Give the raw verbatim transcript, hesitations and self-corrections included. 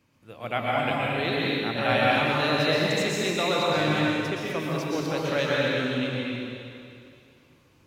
I don't mind it really. Um, um, there's sixteen dollars tip from the Sportsbet trader.